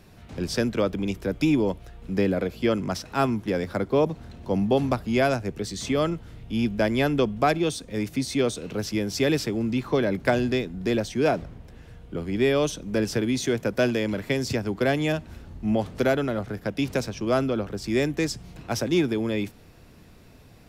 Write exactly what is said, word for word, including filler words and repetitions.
el centro administrativo de la región más amplia de Kharkov, con bombas guiadas de precisión y dañando varios edificios residenciales, según dijo el alcalde de la ciudad. Los videos del Servicio Estatal de Emergencias de Ucrania mostraron a los rescatistas ayudando a los residentes a salir de un edificio